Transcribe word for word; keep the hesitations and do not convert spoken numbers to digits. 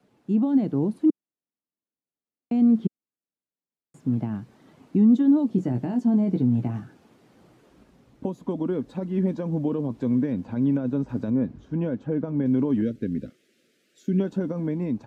이번에도 순 기자입니다. 윤준호 기자가 전해드립니다. 포스코그룹 차기 회장 후보로 확정된 장인하전 사장은 순혈 철강맨으로 요약됩니다. 순혈 철강맨인